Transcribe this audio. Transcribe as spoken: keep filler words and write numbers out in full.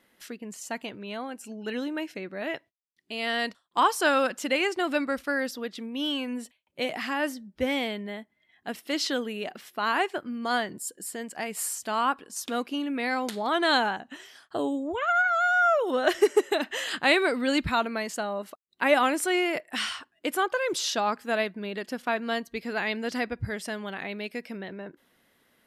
freaking second meal. It's literally my favorite. And also, today is November first, which means it has been officially five months since I stopped smoking marijuana. Oh, wow! I am really proud of myself. I honestly, it's not that I'm shocked that I've made it to five months because I am the type of person when I make a commitment,